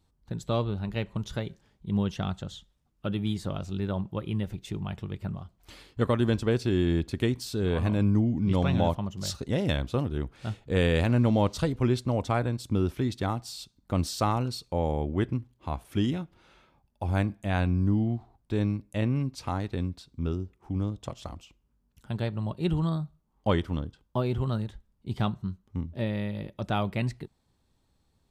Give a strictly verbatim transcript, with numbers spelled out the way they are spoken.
Den stoppede. Han greb kun tre imod Chargers. Og det viser altså lidt om, hvor ineffektiv Michael Vick han var. Jeg kan godt lige vende tilbage til, til Gates. Uh, han er nu nummer tre. Ja, ja, sådan er det jo. Ja. Uh, han er nummer tre på listen over tight ends med flest yards. Gonzalez og Witten har flere. Og han er nu den anden tight end med hundrede touchdowns. Han greb nummer hundrede. Og et hundrede og et. Og et hundrede og et i kampen. Hmm. Uh, og der er jo ganske...